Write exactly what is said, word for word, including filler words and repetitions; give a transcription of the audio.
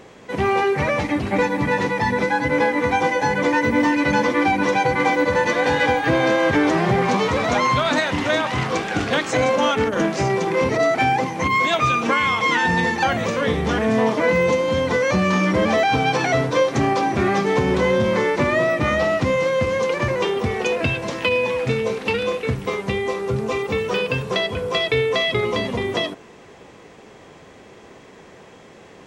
ahead, Cliff. Texas Wanderers. Milton Brown, nineteen thirty-three thirty-four.